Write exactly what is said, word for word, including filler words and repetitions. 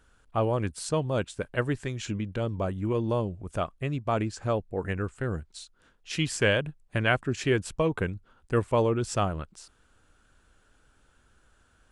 I wanted so much that everything should be done by you alone without anybody's help or interference," she said, and after she had spoken, there followed a silence.